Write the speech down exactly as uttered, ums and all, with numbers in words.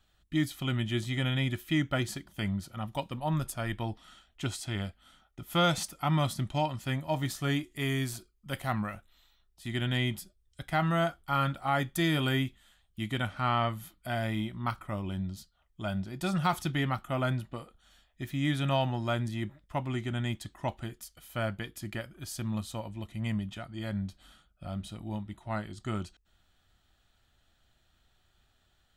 beautiful images, you're going to need a few basic things, and I've got them on the table just here. The first and most important thing, obviously, is the camera. So you're going to need a camera, and ideally you're going to have a macro lens. lens. It doesn't have to be a macro lens, but if you use a normal lens, you're probably going to need to crop it a fair bit to get a similar sort of looking image at the end, um, so it won't be quite as good.